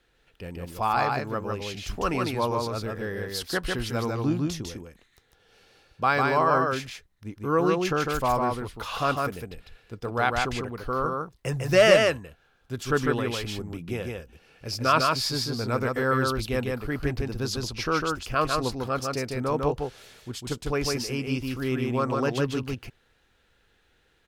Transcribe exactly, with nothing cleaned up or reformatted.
Daniel five and Revelation twenty, as well as other areas of scriptures that allude to it. By and large, the early church fathers were confident that the rapture would occur, and then the tribulation would begin. As Gnosticism and other errors began to creep into the visible church, the Council of Constantinople, which took place in A D three eighty-one, allegedly